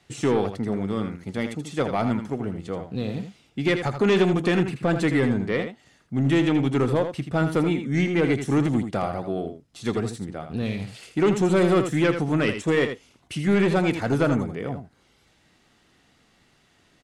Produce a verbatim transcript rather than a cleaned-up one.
쇼 같은 경우는 굉장히 청취자가 많은 프로그램이죠. 네. 이게 박근혜 정부 때는 비판적이었는데 문재인 정부 들어서 비판성이 유의미하게 줄어들고 있다라고 지적을 했습니다. 네. 이런 조사에서 주의할 부분은 애초에 비교 대상이 다르다는 건데요.